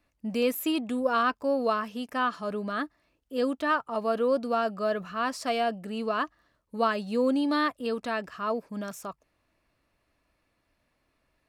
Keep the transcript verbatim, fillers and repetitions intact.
डेसिडुआको वाहिकाहरूमा एउटा अवरोध वा गर्भाशय ग्रीवा वा योनिमा एउटा घाउ हुन सक्छ।